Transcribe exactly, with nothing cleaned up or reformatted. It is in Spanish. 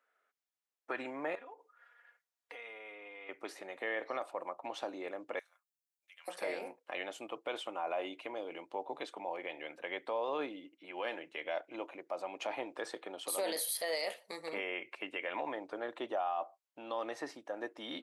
Primero, eh, pues tiene que ver con la forma como salí de la empresa. Digamos okay. que hay un, hay un asunto personal ahí que me duele un poco, que es como, oigan, yo entregué todo y, y bueno, y llega lo que le pasa a mucha gente, sé que no solamente... Suele suceder. Uh-huh. que, que llega el momento en el que ya no necesitan de ti